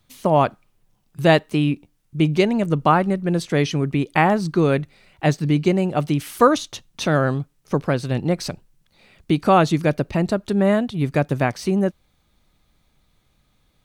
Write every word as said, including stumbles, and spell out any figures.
thought that the beginning of the Biden administration would be as good as the beginning of the first term for President Nixon, because you've got the pent-up demand, you've got the vaccine that